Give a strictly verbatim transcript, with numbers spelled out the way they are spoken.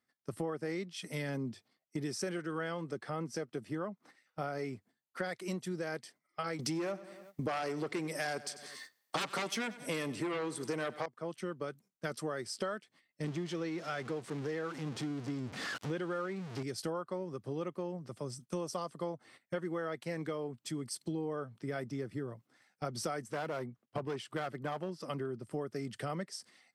the Fourth Age, and it is centered around the concept of hero. I crack into that idea by looking at pop culture and heroes within our pop culture, but that's where I start. And usually I go from there into the literary, the historical, the political, the philosophical, everywhere I can go to explore the idea of hero. Uh, besides that, I publish graphic novels under the Fourth Age Comics,